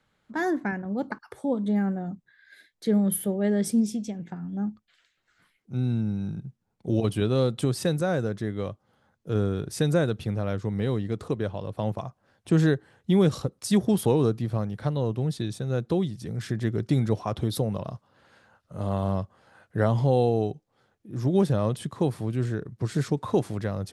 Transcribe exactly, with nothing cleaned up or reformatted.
办法能够打破这样的这种所谓的信息茧房呢？嗯，我觉得就现在的这个，呃，现在的平台来说，没有一个特别好的方法，就是因为很几乎所有的地方你看到的东西，现在都已经是这个定制化推送的了。啊、然后如果想要去克服，就是不是说克服这样的情